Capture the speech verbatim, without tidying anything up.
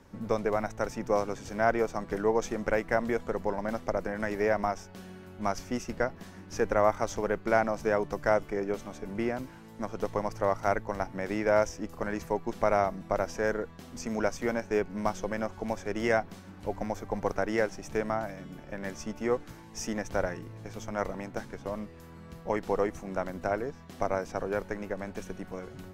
dónde van a estar situados los escenarios, aunque luego siempre hay cambios, pero por lo menos para tener una idea más, más física. Se trabaja sobre planos de AutoCAD que ellos nos envían. Nosotros podemos trabajar con las medidas y con el ISFocus para, para hacer simulaciones de más o menos cómo sería o cómo se comportaría el sistema en, en el sitio sin estar ahí. Esas son herramientas que son hoy por hoy fundamentales para desarrollar técnicamente este tipo de eventos.